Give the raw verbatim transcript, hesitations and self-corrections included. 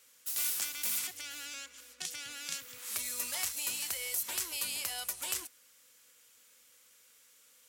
You make me this, bring me up, bring